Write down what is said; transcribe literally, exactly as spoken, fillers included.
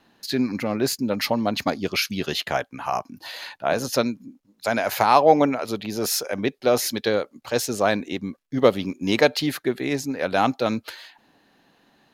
und Journalisten dann schon manchmal ihre Schwierigkeiten haben. Da ist es dann, seine Erfahrungen, also dieses Ermittlers mit der Presse seien eben überwiegend negativ gewesen. Er lernt dann